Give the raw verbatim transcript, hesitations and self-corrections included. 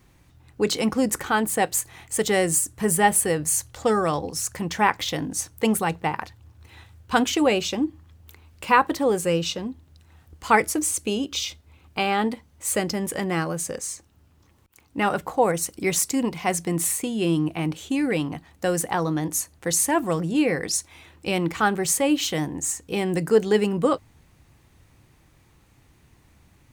which includes concepts such as possessives, plurals, contractions, things like that. Punctuation, capitalization, parts of speech, and sentence analysis. Now, of course, your student has been seeing and hearing those elements for several years in conversations, in the Good Living book.